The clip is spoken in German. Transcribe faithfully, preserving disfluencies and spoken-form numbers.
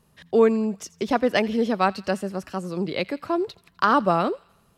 Und ich habe jetzt eigentlich nicht erwartet, dass jetzt was Krasses um die Ecke kommt. Aber